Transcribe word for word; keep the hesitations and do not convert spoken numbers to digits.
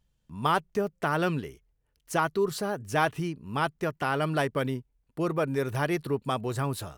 मात्य तालमले चातुर्सा जाथी मात्य तालमलाई पनि पूर्वनिर्धारित रूपमा बुझाउँछ।